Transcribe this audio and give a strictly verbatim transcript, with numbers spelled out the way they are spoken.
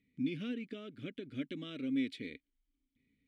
નિહારિકા ઘટ ઘટમાં રમે છે.